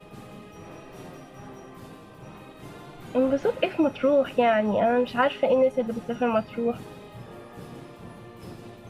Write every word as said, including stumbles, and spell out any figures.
انبساط ايه في مطروح؟ يعني انا مش عارفة ايه الناس اللي بتسافر مطروح.